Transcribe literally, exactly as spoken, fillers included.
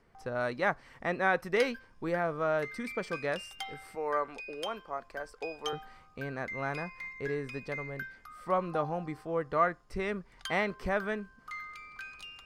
Uh, yeah, and uh, today we have uh, two special guests for um, one podcast over in Atlanta. It is the gentleman from the Home Before Dark, Tim and Kevin.